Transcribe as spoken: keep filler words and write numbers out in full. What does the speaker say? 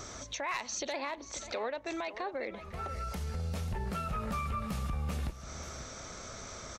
It's trash that I had stored up in my cupboard.